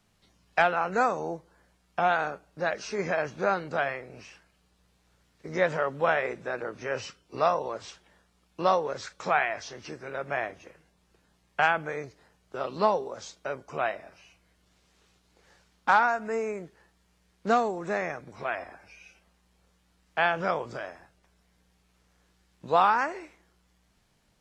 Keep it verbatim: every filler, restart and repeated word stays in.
And I know uh, that she has done things to get her way that are just lowest, lowest class that you can imagine. I mean, the lowest of class. I mean, no damn class. I know that. Why?